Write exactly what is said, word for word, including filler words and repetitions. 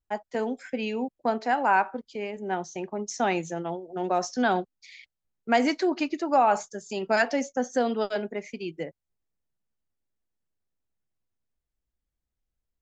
tá tão frio quanto é lá, porque, não, sem condições, eu não, não gosto, não. Mas e tu, o que que tu gosta, assim? Qual é a tua estação do ano preferida?